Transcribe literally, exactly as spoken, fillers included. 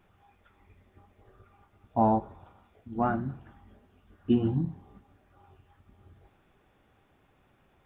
of one in